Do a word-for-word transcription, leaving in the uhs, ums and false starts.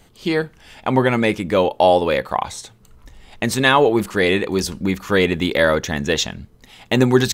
here, and we're going to make it go all the way across. And so now what we've created was we've created the arrow transition. And then we're just